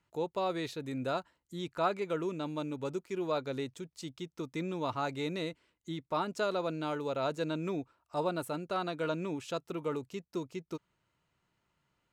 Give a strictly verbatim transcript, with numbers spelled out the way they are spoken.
ಕೋಪಾವೇಶದಿಂದ ಈ ಕಾಗೆಗಳು ನಮ್ಮನ್ನು ಬದುಕಿರುವಾಗಲೇ ಚುಚ್ಚಿ ಕಿತ್ತು ತಿನ್ನುವ ಹಾಗೇನೇ ಈ ಪಾಂಚಾಲವನ್ನಾಳುವ ರಾಜನನ್ನೂ ಅವನ ಸಂತಾನಗಳನ್ನೂ ಶತ್ರುಗಳು ಕಿತ್ತು ಕಿತ್ತು